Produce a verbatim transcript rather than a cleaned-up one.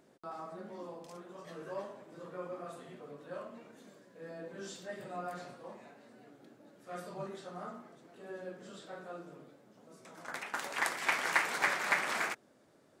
Δεν πολιτικόσουμε εδώ, δεν το πλέον βέβαια στο γήπεδο πλέον. Ελπίζω συνέχεια να αλλάξει αυτό. Ευχαριστώ πολύ ξανά και ελπίζω σε κάτι καλύτερο.